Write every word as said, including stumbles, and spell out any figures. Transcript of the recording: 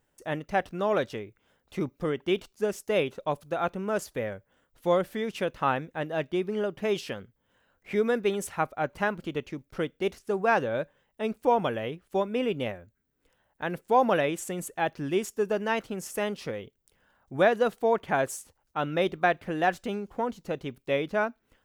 and technology to predict the state of the atmosphere for future time and a given location. Human beings have attempted to predict the weather informally for millennia, and formally since at least the nineteenth century. Weather forecasts are made by collecting quantitative data